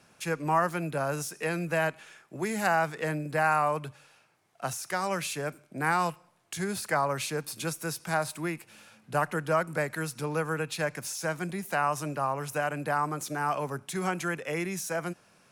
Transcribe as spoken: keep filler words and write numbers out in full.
Marvin does, in that we have endowed a scholarship, now two scholarships. Just this past week, Doctor Doug Baker's delivered a check of seventy thousand dollars. That endowment's now over two hundred eighty-seven